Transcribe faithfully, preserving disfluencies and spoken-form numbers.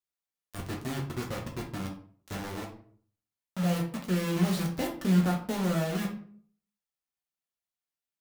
Bah écoute, euh, moi j'espère que mon parcours, euh,